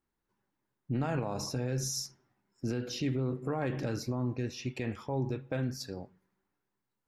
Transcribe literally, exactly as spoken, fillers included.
Nyla says that she will write as long as she can hold a pencil.